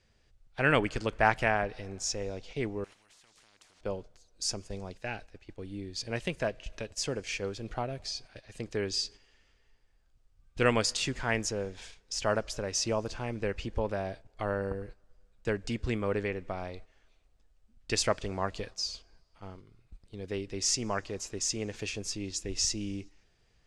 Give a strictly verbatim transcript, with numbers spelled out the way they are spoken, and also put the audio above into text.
I don't know, we could look back at and say like, hey, we're, we're so proud to have built something like that that people use. And I think that that sort of shows in products. I, I think there's there are almost two kinds of startups that I see all the time. There are people that are they're deeply motivated by disrupting markets. Um, you know, they they see markets, they see inefficiencies, they see